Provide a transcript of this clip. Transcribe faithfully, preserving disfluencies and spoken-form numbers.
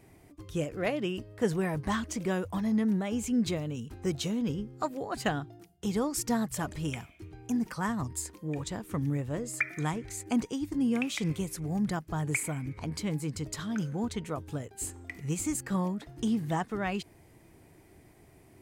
Get ready, because we're about to go on an amazing journey, the journey of water. It all starts up here, in the clouds. Water from rivers, lakes, and even the ocean gets warmed up by the sun and turns into tiny water droplets. This is called evaporation.